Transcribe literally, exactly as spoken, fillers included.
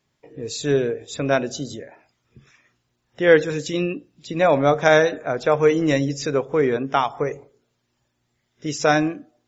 也是圣诞的季节。第二就是今今天我们要开呃教会一年一次的会员大会。第三